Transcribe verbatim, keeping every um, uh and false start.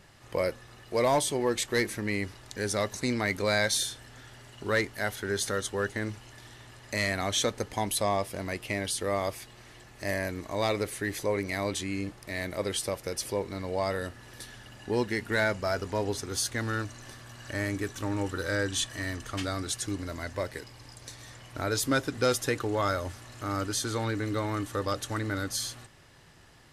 But what also works great for me is I'll clean my glass right after this starts working, and I'll shut the pumps off and my canister off, and a lot of the free floating algae and other stuff that's floating in the water will get grabbed by the bubbles of the skimmer and get thrown over the edge and come down this tube into my bucket. Now this method does take a while. Uh, this has only been going for about twenty minutes.